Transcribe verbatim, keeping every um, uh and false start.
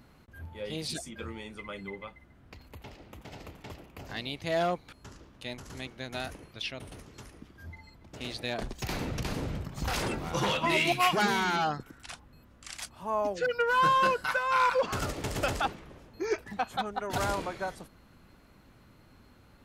Yeah, you He's... can see the remains of my Nova. I need help. Can't make the that the shot. He's there. Wow. Oh, Nick! Wow! Oh! Turn around! No! Turn around like that's a